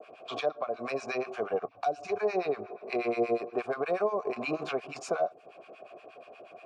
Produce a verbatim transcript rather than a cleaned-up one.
social para el mes de febrero. Al cierre eh, de febrero, el I M S S registra